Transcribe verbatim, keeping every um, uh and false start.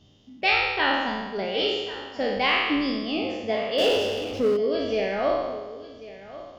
ten thousand place. So that means that is two zero